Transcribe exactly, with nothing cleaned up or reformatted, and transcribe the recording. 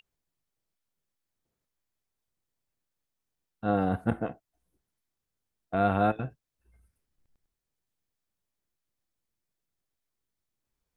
Ah, aham.